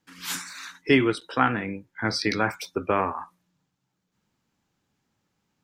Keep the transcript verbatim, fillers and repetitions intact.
He was planning as he left the bar.